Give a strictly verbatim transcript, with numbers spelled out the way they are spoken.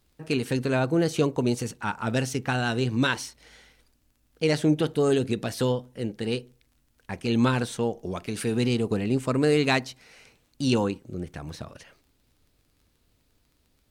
que el efecto de la vacunación comience a, a verse cada vez más. El asunto es todo lo que pasó entre aquel marzo o aquel febrero con el informe del G A C H y hoy, donde estamos ahora.